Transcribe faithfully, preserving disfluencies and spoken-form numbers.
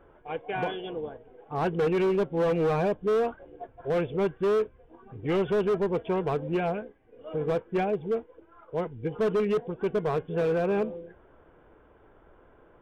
आज क्या आयोजन हुआ है? आज मेहंदी रंगने का प्रोग्राम हुआ है अपने यहाँ, और इसमें से डेढ़ सौ से ऊपर बच्चों ने भाग लिया है, शुरुआत किया है इसमें, और दिन पर दिन ये प्रतियोगिता बढ़ाते चले जा रहे हैं हम।